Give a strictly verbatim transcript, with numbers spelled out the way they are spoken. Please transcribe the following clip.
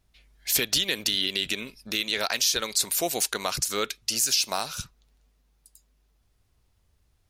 Verdienen diejenigen, denen ihre Einstellung zum Vorwurf gemacht wird, diese Schmach?